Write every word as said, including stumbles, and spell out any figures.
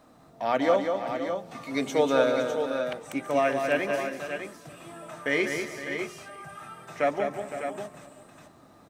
Audio. Audio. Audio. You can control, control, the, control the equalizer settings. settings. Bass. Bass. Treble. Treble.